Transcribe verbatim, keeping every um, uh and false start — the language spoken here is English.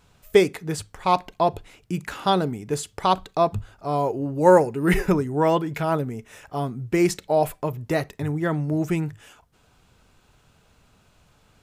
fake, this propped up economy, this propped up uh, world, really, world economy um, based off of debt. And we are moving